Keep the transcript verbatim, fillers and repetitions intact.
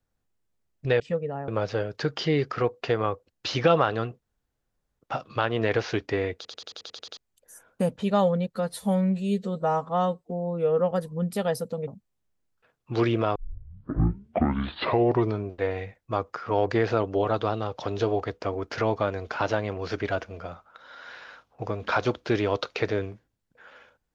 네, 기억이 나요. 맞아요. 특히 그렇게 막 비가 많이, 바- 많이 내렸을 때, 네, 비가 오니까 전기도 나가고 여러 가지 문제가 있었던 게 물이 막 차오르는데, 막 그 어귀에서 뭐라도 하나 건져보겠다고 들어가는 가장의 모습이라든가, 혹은 가족들이 어떻게든